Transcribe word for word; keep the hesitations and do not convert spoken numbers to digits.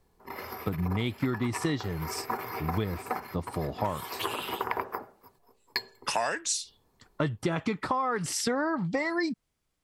but make your decisions with the full heart. Cards? A deck of cards, sir. Very